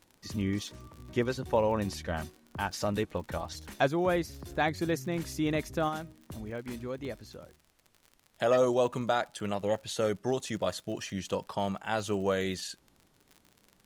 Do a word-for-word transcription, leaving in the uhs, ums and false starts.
news, give us a follow on Instagram at Sunday Podcast. As always, thanks for listening. See you next time, and we hope you enjoyed the episode. Hello, welcome back to another episode brought to you by sports shoes dot com. As always,